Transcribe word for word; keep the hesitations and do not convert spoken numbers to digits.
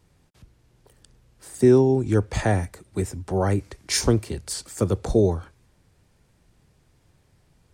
Fill your pack with bright trinkets for the poor.